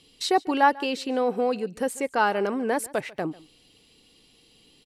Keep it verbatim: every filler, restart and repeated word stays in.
शपुलाकेशिनोः युद्धस्य कारणं न स्पष्टम्।